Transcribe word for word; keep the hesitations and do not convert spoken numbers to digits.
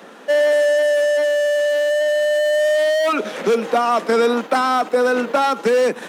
Del Tate, del Tate, del Tate,